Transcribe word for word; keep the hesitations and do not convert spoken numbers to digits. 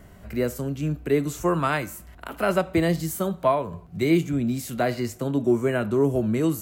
a criação de empregos formais, atrás apenas de São Paulo. Desde o início da gestão do governador Romeu